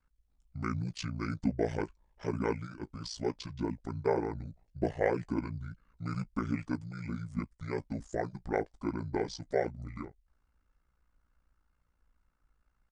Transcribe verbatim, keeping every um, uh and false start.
ਮੈਨੂੰ ਚੇਨਈ ਤੋਂ ਬਾਹਰ ਹਰਿਆਲੀ ਅਤੇ ਸਵੱਛ ਜਲ ਭੰਡਾਰਾਂ ਨੂੰ ਬਹਾਲ ਕਰਨ ਦੀ ਮੇਰੀ ਪਹਿਲਕਦਮੀ ਲਈ ਵਿਅਕਤੀਆਂ ਤੋਂ ਫੰਡ ਪ੍ਰਾਪਤ ਕਰਨ ਦਾ ਸੁਭਾਗ ਮਿਲਿਆ।